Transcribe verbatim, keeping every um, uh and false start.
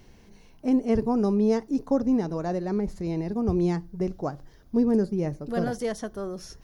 en ergonomía y coordinadora de la maestría en ergonomía del C U A D. Muy buenos días, doctora. Buenos días a todos.